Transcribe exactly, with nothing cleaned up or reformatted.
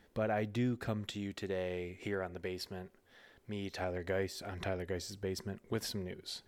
But I do come to you today here on The Basement, me, Tyler Geiss, on Tyler Geiss's Basement, with some news.